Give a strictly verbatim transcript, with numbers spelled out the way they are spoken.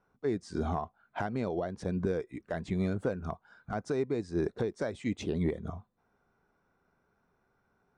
辈子哈、哦、还没有完成的感情缘分哈、哦，那这一辈子可以再续前缘哦。